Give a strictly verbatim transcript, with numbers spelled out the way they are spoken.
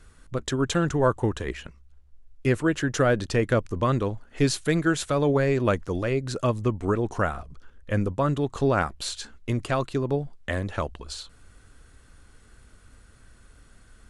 But to return to our quotation. If Richard tried to take up the bundle, his fingers fell away like the legs of the brittle crab, and the bundle collapsed, incalculable and helpless.